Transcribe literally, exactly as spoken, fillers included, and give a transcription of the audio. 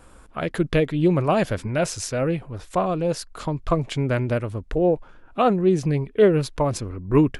I could take a human life if necessary, with far less compunction than that of a poor, unreasoning, irresponsible brute.